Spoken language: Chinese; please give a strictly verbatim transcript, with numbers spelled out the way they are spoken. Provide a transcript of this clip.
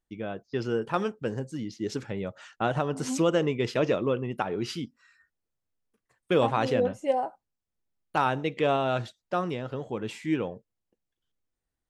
一个，就是他们本身自己也是朋友，然后他们缩在那个小角落那里打游戏，被我发现了。打那个当年很火的虚荣。